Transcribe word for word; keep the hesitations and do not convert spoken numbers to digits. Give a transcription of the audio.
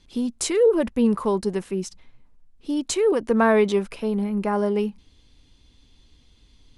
He too had been called to the feast, he too at the marriage of Cana in Galilee.